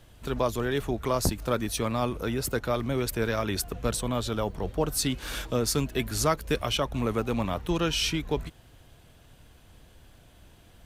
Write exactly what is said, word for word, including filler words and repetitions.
Bazorelieful clasic, tradițional, este că al meu este realist. Personajele au proporții, sunt exacte așa cum le vedem în natură și copiii